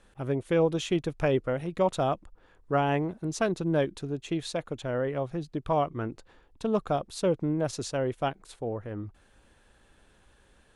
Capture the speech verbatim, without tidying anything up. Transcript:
Having filled a sheet of paper, he got up, rang, and sent a note to the chief secretary of his department to look up certain necessary facts for him.